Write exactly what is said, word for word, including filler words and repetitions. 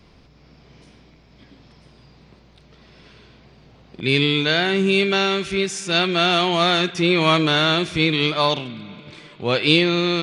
لله ما في السماوات وما في الأرض وإن